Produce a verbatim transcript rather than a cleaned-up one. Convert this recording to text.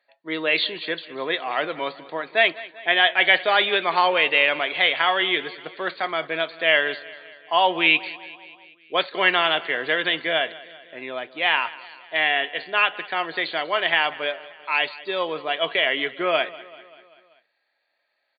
relationships really are the most important thing. And I, like I saw you in the hallway today, and I'm like, hey, how are you? This is the first time I've been upstairs all week. What's going on up here? Is everything good? And you're like, yeah. And it's not the conversation I want to have, but I still was like, okay, are you good?